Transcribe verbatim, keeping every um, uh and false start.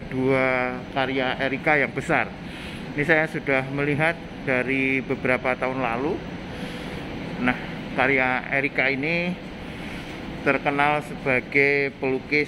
dua karya Erika yang besar. Ini saya sudah melihat dari beberapa tahun lalu. Nah, karya Erika ini terkenal sebagai pelukis